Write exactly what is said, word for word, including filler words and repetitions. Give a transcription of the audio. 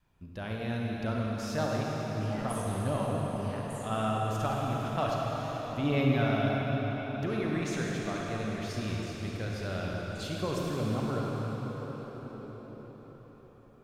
Diane Dunham-Selley, who you probably know, yes. uh, was talking about being uh, doing your research about getting your seeds, because uh, she goes through a number of